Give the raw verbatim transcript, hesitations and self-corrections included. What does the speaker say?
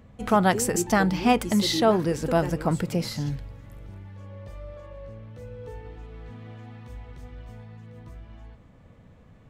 products that stand head and shoulders above the competition.